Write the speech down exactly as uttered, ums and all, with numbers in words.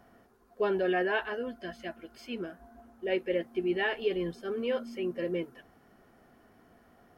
Cuando la edad adulta se aproxima, la hiperactividad y el insomnio se incrementan.